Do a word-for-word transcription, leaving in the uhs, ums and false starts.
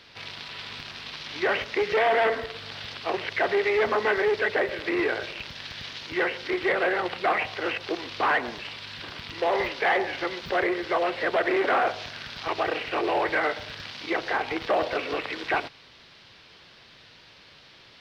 E os fizeram els que vivíem a Madrid aquells dies, i es digueren els nostres companys, molts d'ells en perill de la seva vida, a Barcelona i a quasi totes les ciutats.